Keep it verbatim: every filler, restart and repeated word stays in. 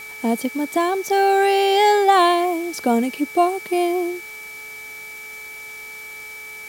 I take my time to realize, gonna keep walking.